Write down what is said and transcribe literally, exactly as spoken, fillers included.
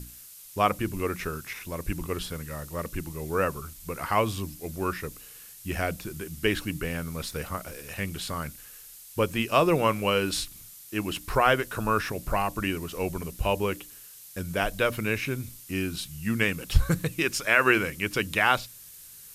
A lot of people go to church. A lot of people go to synagogue. A lot of people go wherever. But houses of, of worship, you had to basically ban unless they hanged a sign. But the other one was it was private commercial property that was open to the public, and that definition is you name it. It's everything. It's a gas